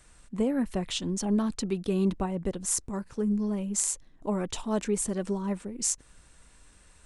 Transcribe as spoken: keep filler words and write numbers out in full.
Their affections are not to be gained by a bit of sparkling lace or a tawdry set of liveries.